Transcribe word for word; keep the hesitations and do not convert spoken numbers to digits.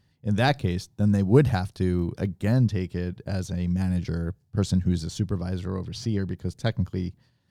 In that case, then they would have to, again, take it as a manager, person who's a supervisor or overseer, because technically